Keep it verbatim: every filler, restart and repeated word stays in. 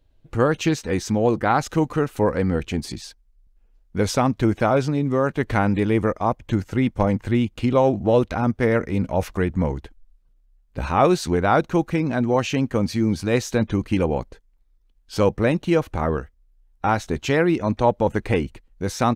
Purchased a small gas cooker for emergencies. The Sun two thousand inverter can deliver up to three point three kilovolt ampere in off-grid mode. The house without cooking and washing consumes less than two kilowatt. So plenty of power. As the cherry on top of the cake, the Sun